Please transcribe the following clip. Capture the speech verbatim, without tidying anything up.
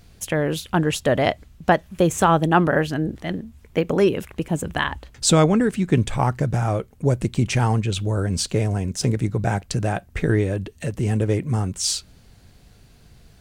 investors understood it, but they saw the numbers and, and they believed because of that. So I wonder if you can talk about what the key challenges were in scaling. Think if you go back to that period at the end of eight months.